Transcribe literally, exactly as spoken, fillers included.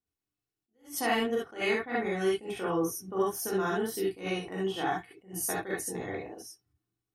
This time, the player primarily controls both Samanosuke and Jacques in separate scenarios.